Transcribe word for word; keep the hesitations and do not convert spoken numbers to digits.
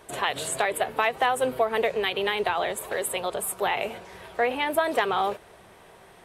Touch starts at five thousand four hundred ninety-nine dollars for a single display. For a hands-on demo,